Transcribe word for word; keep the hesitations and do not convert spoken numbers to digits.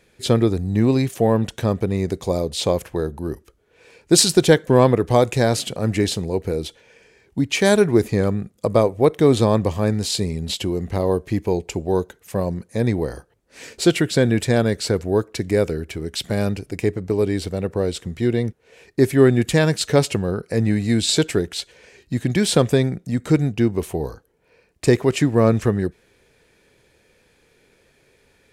It's under the newly formed company, the Cloud Software Group. This is the Tech Barometer podcast. I'm Jason Lopez. We chatted with him about what goes on behind the scenes to empower people to work from anywhere. Citrix and Nutanix have worked together to expand the capabilities of enterprise computing. If you're a Nutanix customer and you use Citrix, you can do something you couldn't do before. Take what you run from your